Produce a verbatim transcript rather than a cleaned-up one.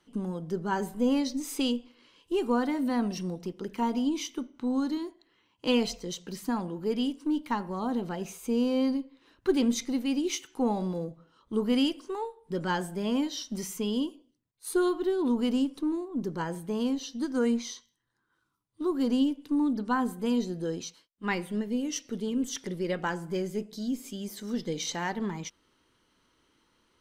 de base dez de C. E agora vamos multiplicar isto por esta expressão logarítmica, agora vai ser... Podemos escrever isto como logaritmo de base dez de C sobre logaritmo de base dez de dois. Logaritmo de base dez de dois. Mais uma vez, podemos escrever a base dez aqui, se isso vos deixar mais.